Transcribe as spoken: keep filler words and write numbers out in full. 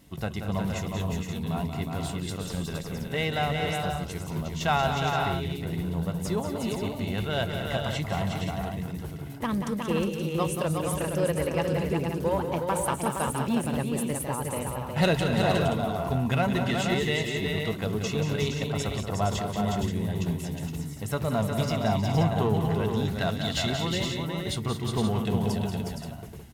Risultati economici ottenuti, ma anche per soddisfazione della clientela, per strategie commerciali, per innovazioni e per capacità imprenditoriali. Tanto che il vostro amministratore delegato creativo è passato a farvi visita quest'estate. Hai ragione, hai ragione. Con grande piacere il dottor Carlo Cimbri è passato a trovarci a fine luglio in agenzia. È stata una visita molto gradita, piacevole e soprattutto molto emozionante.